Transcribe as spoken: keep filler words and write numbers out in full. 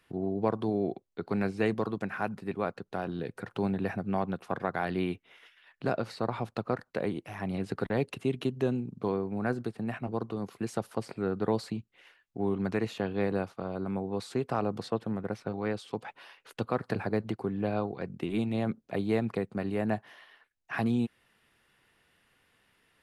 وبرضو كنا ازاي برضو بنحدد الوقت بتاع الكرتون اللي احنا بنقعد نتفرج عليه. لا الصراحة افتكرت أي يعني ذكريات كتير جدا بمناسبة إن إحنا برضو في لسه في فصل دراسي والمدارس شغالة. فلما بصيت على بساط المدرسة وهي الصبح افتكرت الحاجات دي كلها، وقد إيه إن هي أيام كانت مليانة حنين.